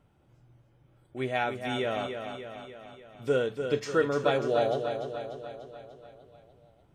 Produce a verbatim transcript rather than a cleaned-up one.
We have, we have the, uh, the, the, the, the trimmer, the trimmer by Wall.